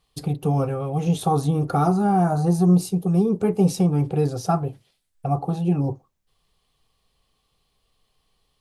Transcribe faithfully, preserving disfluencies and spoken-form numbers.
escritório. Hoje, sozinho em casa, às vezes eu me sinto nem pertencendo à empresa, sabe? É uma coisa de louco.